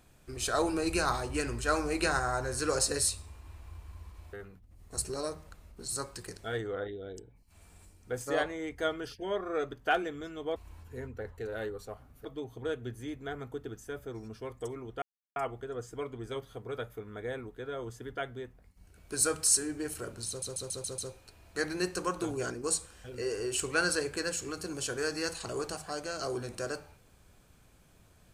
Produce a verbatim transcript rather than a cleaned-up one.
مش اول ما يجي هعينه، مش اول ما يجي هنزله اساسي. فهمت. اصل لك بالظبط كده. ايوه ايوه ايوه، بس ف يعني كمشوار بتتعلم منه برضه. فهمتك كده، ايوه صح. برضه خبرتك بتزيد مهما كنت بتسافر والمشوار طويل وتعب وكده، بس برضه بيزود خبرتك في المجال وكده، والسي في بتاعك بيتقل. بالظبط السي في بيفرق، بالظبط بالظبط بالظبط بالظبط. غير ان انت برضو فاهم. يعني بص، حلو. إيه، شغلانه زي كده، شغلانه المشاريع ديت حلاوتها في حاجه، او الانتقالات